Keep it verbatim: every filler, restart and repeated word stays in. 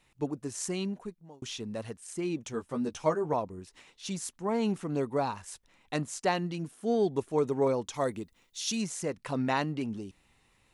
But with the same quick motion that had saved her from the Tartar robbers, she sprang from their grasp, and standing full before the royal target, she said commandingly,